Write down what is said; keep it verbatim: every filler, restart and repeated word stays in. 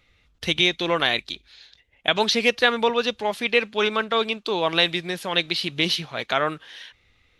থেকে তুলনায় আর কি। এবং সেক্ষেত্রে আমি বলবো যে প্রফিটের পরিমাণটাও কিন্তু অনলাইন বিজনেসে অনেক বেশি বেশি হয়, কারণ